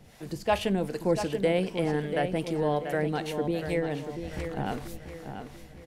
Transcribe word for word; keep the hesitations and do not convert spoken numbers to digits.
discussion over the course of the day, and I thank you all very much for being here. And uh,